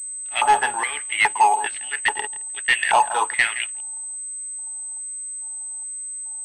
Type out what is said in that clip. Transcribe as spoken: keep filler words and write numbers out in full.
other than road vehicle is limited within Elko County.